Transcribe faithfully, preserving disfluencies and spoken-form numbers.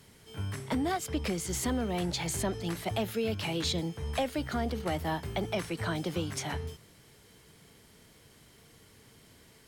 And that's because the summer range has something for every occasion, every kind of weather and every kind of eater.